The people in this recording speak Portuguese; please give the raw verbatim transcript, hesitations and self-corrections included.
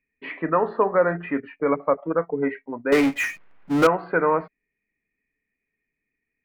que não são garantidos pela fatura correspondente não serão